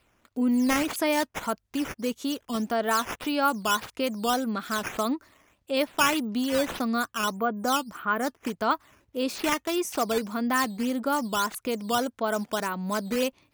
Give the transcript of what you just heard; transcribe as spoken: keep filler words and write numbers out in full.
उन्नाइस सय छत्तिसदेखि अन्तर्राष्ट्रिय बास्केटबल महासङ्घ, एफआइबिएसँग आबद्ध, भारतसित एसियाकै सबैभन्दा दीर्घ बास्केटबल परम्परामध्ये